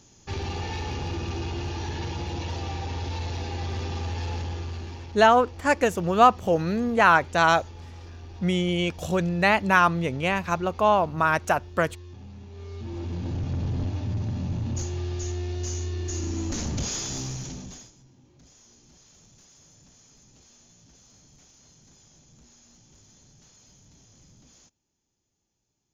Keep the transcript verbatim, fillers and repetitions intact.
แล้วถ้าเกิดสมมุติว่าผมอยากจะมีคนแนะนำอย่างเงี้ยครับแล้วก็มาจัดประชุม